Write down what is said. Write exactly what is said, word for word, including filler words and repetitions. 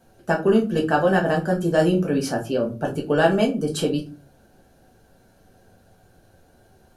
L'espectáculo implicava una gran cantidad d'improvisación, particularment de Chebyshev.